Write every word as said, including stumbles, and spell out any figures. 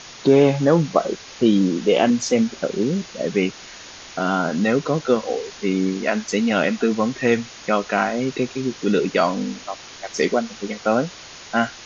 Ok, nếu vậy thì để anh xem thử, tại vì à, nếu có cơ hội thì anh sẽ nhờ em tư vấn thêm cho cái cái cái lựa chọn học thạc sĩ của anh trong thời gian tới. Ha.